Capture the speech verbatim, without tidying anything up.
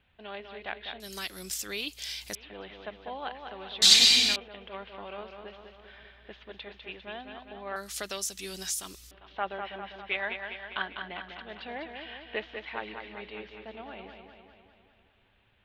Noise reduction in Lightroom three. It's really simple. So as you're taking those indoor photos this, this winter season, or for those of you in the sum southern hemisphere um, next winter, this is how you can reduce the noise.